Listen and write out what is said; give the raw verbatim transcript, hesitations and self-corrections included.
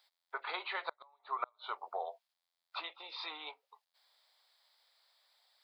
The Patriots are going to another Super Bowl. T T C